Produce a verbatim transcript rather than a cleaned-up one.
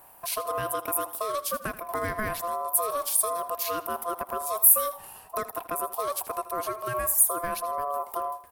Шеремет Казакевич, итак, была важная неделя чтения бюджета, ответа позиции. Доктор Казакевич подытожил для нас все важные моменты.